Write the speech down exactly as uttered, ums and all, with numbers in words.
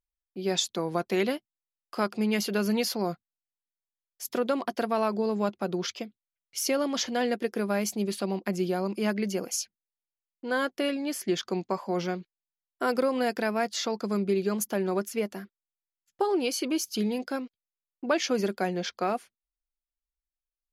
Я что, в отеле? Как меня сюда занесло? С трудом оторвала голову от подушки, села, машинально прикрываясь невесомым одеялом, и огляделась. На отель не слишком похоже. Огромная кровать с шелковым бельем стального цвета. Вполне себе стильненько. Большой зеркальный шкаф.